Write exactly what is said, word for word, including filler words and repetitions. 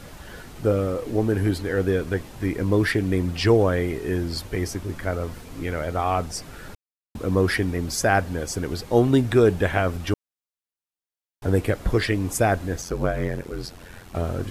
the woman who's or the, the the emotion named joy is basically kind of, you know, at odds. Emotion named sadness, and it was only good to have joy. And they kept pushing sadness away, and it was uh,